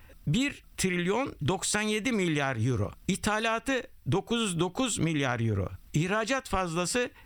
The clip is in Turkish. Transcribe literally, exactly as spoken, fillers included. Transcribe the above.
bir trilyon doksan yedi milyar euro. İthalatı dokuz yüz dokuz milyar euro. İhracat fazlası